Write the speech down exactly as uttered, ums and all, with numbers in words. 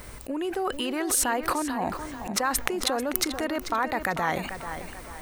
ᱩᱱᱤ ᱫᱚ ᱤᱨᱟᱹᱞ ᱥᱟᱭ ᱠᱷᱚᱱ ᱦᱚᱸ ᱡᱟᱹᱥᱛᱤ ᱪᱚᱞᱚᱛ ᱪᱤᱛᱟᱹᱨ ᱨᱮ ᱯᱟᱴ ᱟᱠᱟᱫᱟᱭ।